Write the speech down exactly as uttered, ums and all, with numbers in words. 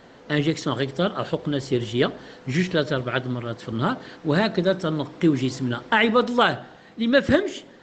انجكسيون ريكتال او حقنه سيرجيه جوج ثلاثه اربعه مرات في النهار، وهكذا تنقيو جسمنا. عباد الله اللي ما فهمش